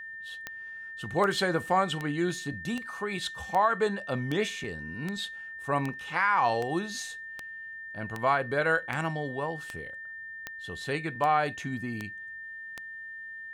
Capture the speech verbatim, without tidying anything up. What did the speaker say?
Supporters say the funds will be used to decrease carbon emissions from cows and provide better animal welfare. So say goodbye to the